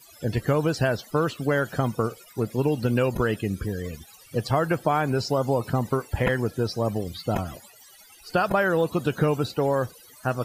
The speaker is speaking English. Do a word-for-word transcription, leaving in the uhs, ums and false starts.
and Tecovas has first wear comfort with little to no break-in period. It's hard to find this level of comfort paired with this level of style. Stop by your local Tecovas store, have a